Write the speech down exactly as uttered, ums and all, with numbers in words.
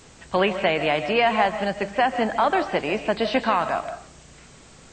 Police say the idea has been a success in other cities such as Chicago.